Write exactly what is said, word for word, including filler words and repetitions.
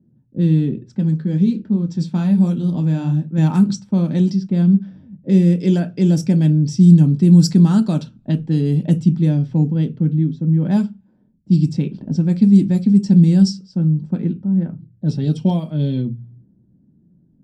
Øh, skal man køre helt på Tesfaye-holdet og være, være angst for alle de skærme? Øh, eller, eller skal man sige, at det er måske meget godt, at, øh, at de bliver forberedt på et liv, som jo er digitalt? Altså, hvad kan vi, hvad kan vi tage med os som forældre her? Altså, jeg tror... Øh